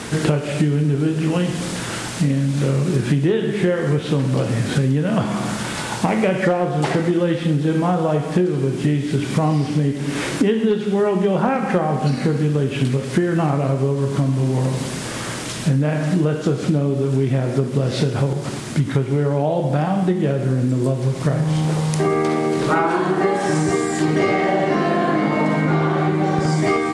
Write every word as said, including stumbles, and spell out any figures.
touched you individually. And uh, if he did, share it with somebody and say, you know, I got trials and tribulations in my life too, but Jesus promised me, in this world you'll have trials and tribulations, but fear not, I've overcome the world. And that lets us know that we have the blessed hope, because we're all bound together in the love of Christ.